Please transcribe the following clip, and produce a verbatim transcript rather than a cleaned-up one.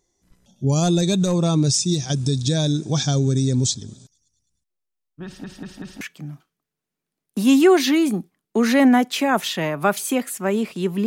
ولقد دورا مسيح الدجال وحاورية مسلم. Ее жизнь, уже начавшая во всех своих явлениях,